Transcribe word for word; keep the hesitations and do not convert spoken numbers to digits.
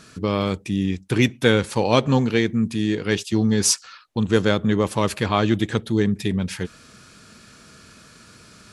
über die dritte Verordnung reden, die recht jung ist. Und wir werden über VfGH-Judikatur im Themenfeld